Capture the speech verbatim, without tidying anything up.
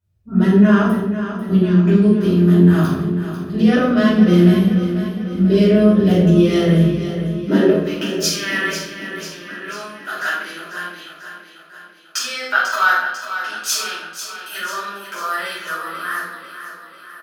manok onyo dugo piny manok lyero man bene bedo ladyere ma lube ki cere malum pa kabedo man tye pa kot ki ceng irom pore i lobo man.